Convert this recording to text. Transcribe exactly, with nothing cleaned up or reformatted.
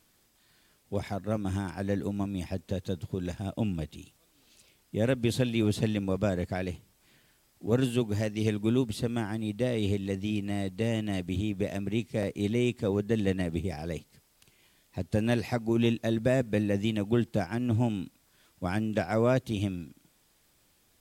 وحرمها على الأمم حتى تدخلها أمتي. يا رب صل وسلم وبارك عليه، وارزق هذه القلوب سماع ندائه الذي نادانا به بأمرك إليك ودلنا به عليك، حتى نلحق للألباب الذين قلت عنهم وعن دعواتهم